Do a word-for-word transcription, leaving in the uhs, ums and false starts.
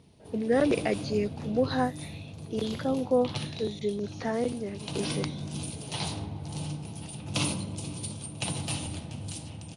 umwami agiye kumuha imbwa ngo zimutanyaguze